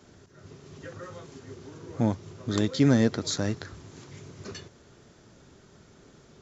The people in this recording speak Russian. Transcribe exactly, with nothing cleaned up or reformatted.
о зайти на этот сайт